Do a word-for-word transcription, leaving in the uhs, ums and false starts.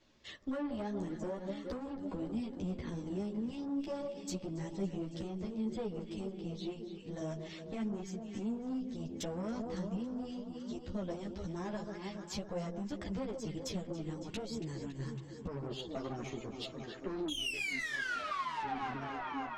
我俩俺这都国内地堂也应该这个拿着有钱的人在有钱给人了，要你是第你给做，他给你给拖了要拖哪了？结果呀，你就肯定的这个钱你让我就是拿着呢。不是，那个东西就是。